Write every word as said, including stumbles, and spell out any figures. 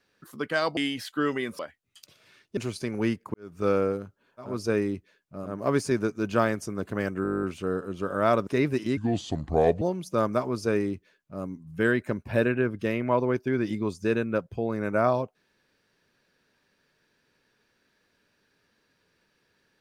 for the Cowboys. Screw me and play. Interesting week with uh, that was a um, obviously the, the Giants and the Commanders are, are out of gave the Eagles some problems. Um, that was a um, very competitive game all the way through. The Eagles did end up pulling it out.